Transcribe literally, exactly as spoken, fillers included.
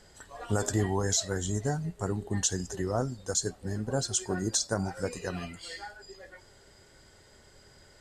La tribu és regida per un consell tribal de set membres escollits democràticament.